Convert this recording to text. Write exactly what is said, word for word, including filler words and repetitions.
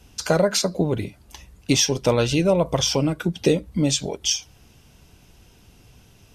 Els càrrecs a cobrir, i surt elegida la persona que obté més vots.